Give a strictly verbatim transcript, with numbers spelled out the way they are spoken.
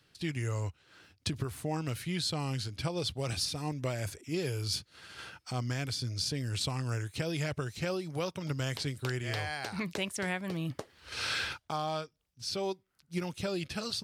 studio to perform a few songs and tell us what a sound bath is. Uh, Madison singer-songwriter Kelly Happer. Kelly, welcome to Max Inc Radio. Yeah. Thanks for having me. Uh, so, you know, Kelly, tell us